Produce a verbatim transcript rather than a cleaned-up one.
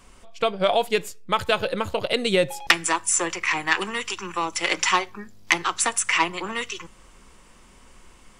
stopp, hör auf jetzt. Mach doch, mach doch Ende jetzt. Ein Satz sollte keine unnötigen Worte enthalten. Ein Absatz keine unnötigen...